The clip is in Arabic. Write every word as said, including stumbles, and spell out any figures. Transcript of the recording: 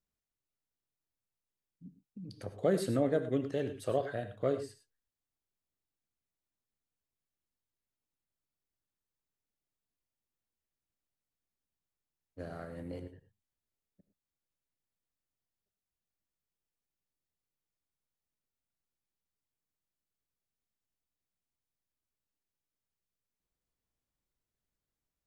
طب كويس ان هو جاب جون تالت بصراحة، يعني كويس. يعني